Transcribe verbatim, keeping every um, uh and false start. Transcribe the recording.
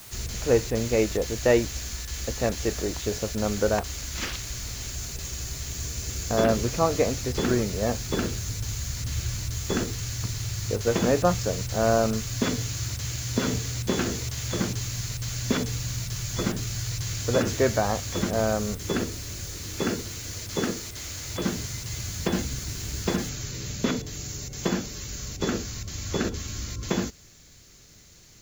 Clear to engage at the date. Attempted breaches have none but that. Um, we can't get into this room yet because there's no button. Um, so let's go back. Um,